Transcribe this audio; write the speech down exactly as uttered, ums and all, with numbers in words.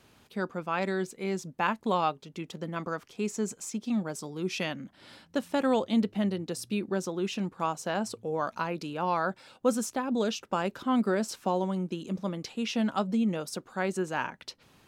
Care providers is backlogged due to the number of cases seeking resolution. The Federal Independent Dispute Resolution Process, or I D R, was established by Congress following the implementation of the No Surprises Act.